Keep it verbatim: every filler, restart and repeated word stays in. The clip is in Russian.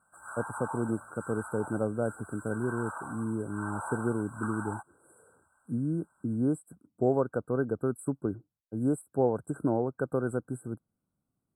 Это сотрудник, который стоит на раздаче, контролирует и э, сервирует блюда. И есть повар, который готовит супы. Есть повар-технолог, который записывает